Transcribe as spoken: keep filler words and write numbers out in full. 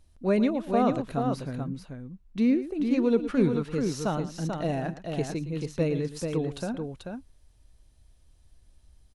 When your father comes home, do you think he will approve of his son and heir kissing his bailiff's daughter?